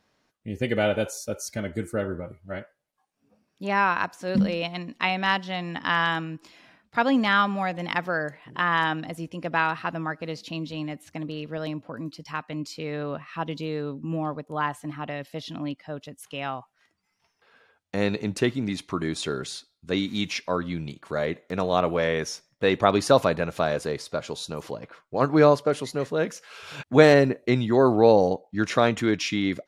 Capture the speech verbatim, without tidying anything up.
when you think about it, that's, that's kind of good for everybody, right? Yeah, absolutely. And I imagine um, probably now more than ever, um, as you think about how the market is changing, it's going to be really important to tap into how to do more with less and how to efficiently coach at scale. And in taking these producers, they each are unique, right? In a lot of ways, they probably self-identify as a special snowflake. Aren't we all special snowflakes? When in your role, you're trying to achieve